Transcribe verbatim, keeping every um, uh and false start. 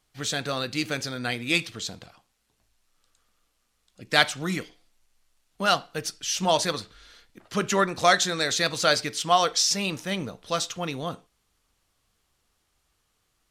percentile on a defense and a ninety-eighth percentile. Like, that's real. Well, it's small samples. Put Jordan Clarkson in there, sample size gets smaller. Same thing, though, plus twenty-one.